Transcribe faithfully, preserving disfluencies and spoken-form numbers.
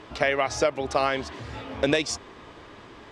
K R A S several times, and they